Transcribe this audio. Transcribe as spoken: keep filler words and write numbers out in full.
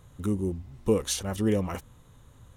Google Books, and I have to read it on my